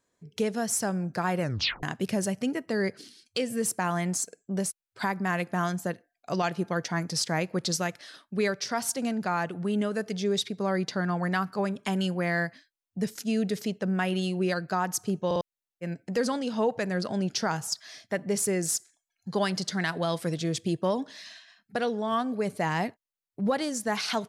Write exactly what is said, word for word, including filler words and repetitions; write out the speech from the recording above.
give us some guidance on that, because I think that there is this balance, this pragmatic balance that a lot of people are trying to strike, which is like, we are trusting in God. We know that the Jewish people are eternal. We're not going anywhere. The few defeat the mighty. We are God's people. And there's only hope and there's only trust that this is going to turn out well for the Jewish people. But along with that, what is the healthy